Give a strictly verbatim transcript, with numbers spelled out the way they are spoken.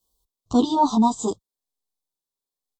鳥を放す。